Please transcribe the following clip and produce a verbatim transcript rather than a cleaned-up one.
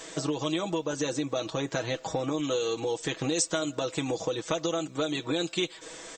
از روحانیان با بعضی از این بندهای طرح قانون موافق نیستند، بلکه مخالفت دارند و میگویند که